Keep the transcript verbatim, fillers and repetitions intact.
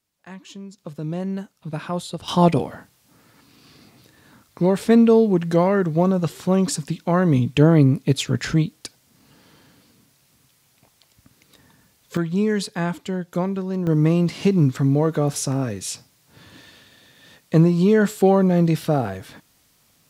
Actions of the men of the house of Hador. Glorfindel would guard one of the flanks of the army during its retreat. For years after, Gondolin remained hidden from Morgoth's eyes. In the year four ninety-five,